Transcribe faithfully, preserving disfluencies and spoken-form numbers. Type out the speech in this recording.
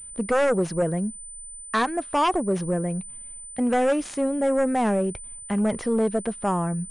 The girl was willing, and the father was willing, and very soon they were married and went to live at the farm.